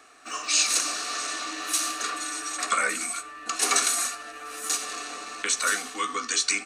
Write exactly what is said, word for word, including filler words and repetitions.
Prime. Está en juego el destino.